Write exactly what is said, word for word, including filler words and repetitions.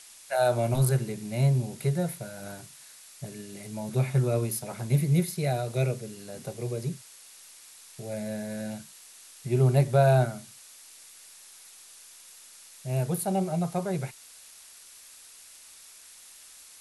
مناظر لبنان وكده، فالموضوع حلو قوي صراحة. نف- نفسي اجرب التجربة دي. ويقولوا هناك بقى. آه، بص انا انا طبعي